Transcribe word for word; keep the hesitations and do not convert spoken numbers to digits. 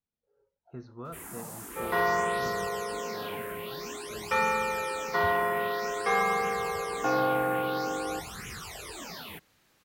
His work there includes